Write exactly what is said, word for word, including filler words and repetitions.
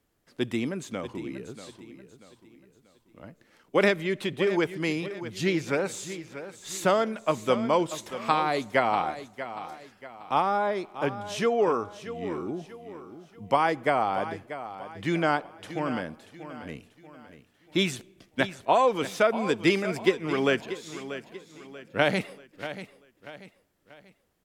The demons know who he is. Right? What have you to do with me, Jesus, Son of the Most High God? I adjure you by God. Do not torment me. He's now, all of a sudden the demon's getting religious, right? Right? Right?